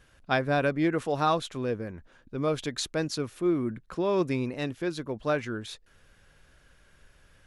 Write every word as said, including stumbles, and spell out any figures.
I've had a beautiful house to live in, the most expensive food, clothing, and physical pleasures.